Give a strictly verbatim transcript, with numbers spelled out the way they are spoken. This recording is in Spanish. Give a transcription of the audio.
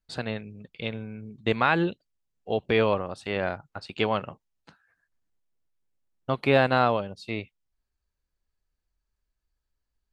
pasan en, en de mal o peor, o sea, así que bueno, no queda nada bueno, sí.